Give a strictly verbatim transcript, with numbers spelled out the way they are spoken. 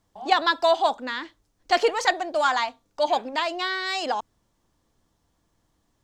อย่ามาโกหกนะเธอคิดว่าฉันเป็นตัวอะไรโกหกได้ง่ายเหรอ